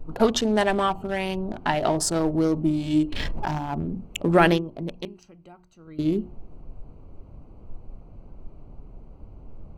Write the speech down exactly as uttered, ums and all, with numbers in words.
coaching that I'm offering. I also will be um, running an introductory